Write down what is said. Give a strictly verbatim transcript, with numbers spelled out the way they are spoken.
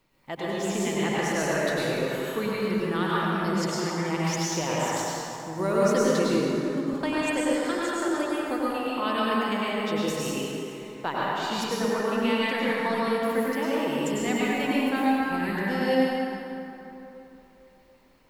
At least in an episode or two, where you could not have missed our next guest, Rose of Dew, who plays the constantly quirky auto-mechanic gypsy. But she's been a working actor in Hollywood for decades, and everything from Parenthood